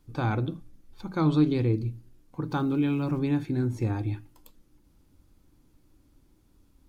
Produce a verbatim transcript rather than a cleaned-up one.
Tardo fa causa agli eredi, portandoli alla rovina finanziaria.